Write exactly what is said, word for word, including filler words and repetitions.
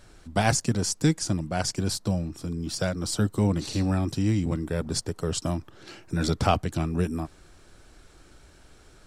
basket of sticks and a basket of stones, and you sat in a circle and it came around to you. You went and grabbed a stick or a stone, and there's a topic on written on.